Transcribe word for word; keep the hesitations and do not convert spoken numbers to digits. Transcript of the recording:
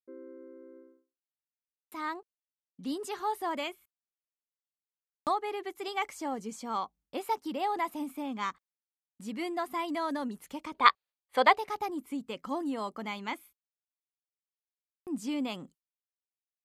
さん、臨時放送です。ノーベル物理学賞受賞、江崎レオナ先生が自分の才能の見つけ方、育て方について講義を行います。にせんじゅうねん